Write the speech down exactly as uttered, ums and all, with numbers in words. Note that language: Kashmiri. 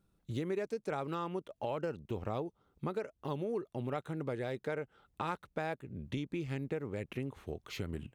ییٚمہِ رٮ۪تہٕ ترٛاونہٕ آمُت آرڈر دۄہراو مگر اموٗل امرا کھنٛڈ بجایہ کر اکھ پیک ڈی پی ہینٛٹر ویٹرِنگ فورٕک شٲمِل۔